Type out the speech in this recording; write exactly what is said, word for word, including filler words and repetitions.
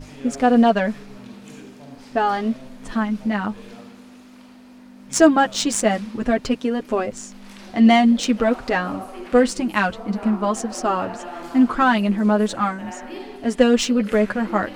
He's got another. Valentine now. So much she said with articulate voice, and then she broke down, bursting out into convulsive sobs and crying in her mother's arms, as though she would break her heart.